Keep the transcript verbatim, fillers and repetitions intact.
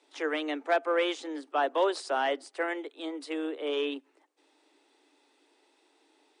and preparations by both sides turned into a